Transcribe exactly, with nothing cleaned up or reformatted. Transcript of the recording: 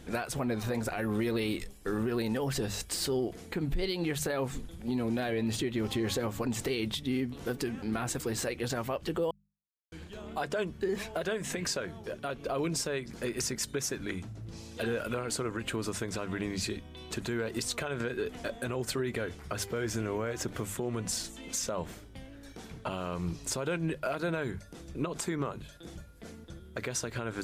That's one of the things that I really, really noticed. So comparing yourself, you know, now in the studio to yourself on stage, do you have to massively psych yourself up to go? I don't. I don't think so. I, I wouldn't say it's explicitly. There aren't sort of rituals or things I really need to, to do. It's kind of a, a, an alter ego, I suppose, in a way. It's a performance self. Um, so I don't. I don't know. Not too much. I guess I kind of